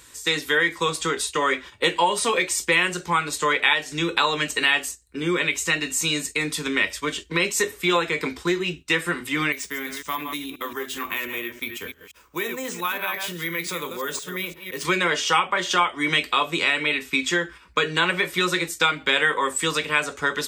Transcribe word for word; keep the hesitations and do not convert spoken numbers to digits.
stays very close to its story. It also expands upon the story, adds new elements, and adds new and extended scenes into the mix, which makes it feel like a completely different viewing experience from the original animated feature. When these live-action remakes are the worst for me, it's when they're a shot-by-shot remake of the animated feature, but none of it feels like it's done better or feels like it has a purpose